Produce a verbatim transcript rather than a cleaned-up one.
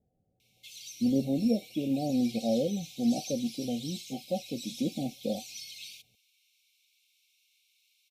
Il évolue actuellement en Israël au Maccabi Tel Aviv au poste de défenseur.